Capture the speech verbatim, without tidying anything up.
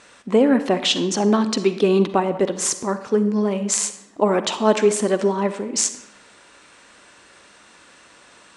Their affections are not to be gained by a bit of sparkling lace or a tawdry set of liveries.